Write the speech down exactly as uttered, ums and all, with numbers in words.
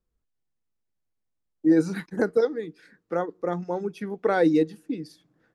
Exatamente. Pra pra arrumar motivo pra ir é difícil.